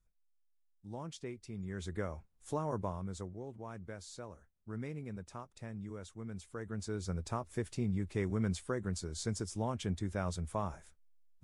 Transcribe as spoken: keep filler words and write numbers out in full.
Launched eighteen years ago, Flower Bomb is a worldwide bestseller, remaining in the top ten U S women's fragrances and the top fifteen U K women's fragrances since its launch in two thousand five.